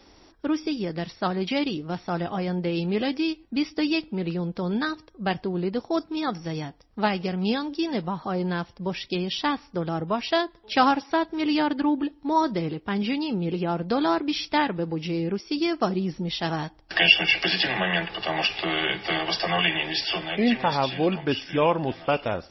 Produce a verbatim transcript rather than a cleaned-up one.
روسیه در سال جاری و سال آینده میلادی بیست و یک میلیون تن نفت بر تولید خود می‌افزاید و اگر میانگین بهای نفت بشکه شصت دلار باشد، چهارصد میلیارد روبل معادل پنج و نیم میلیارد دلار بیشتر به بودجه روسیه واریز می‌شود. این تحول بسیار مثبت است